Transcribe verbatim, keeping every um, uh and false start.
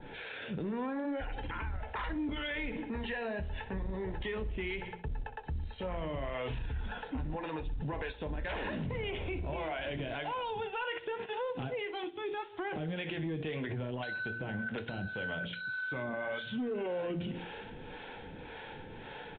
Angry, jealous, guilty. So, and one of them was rubbish, so I'm like, oh. Alright, okay. I'm, oh, was that acceptable? Please, I'm so desperate. I'm going to give you a ding because I like the sound, the sound so much. Sad. Sad.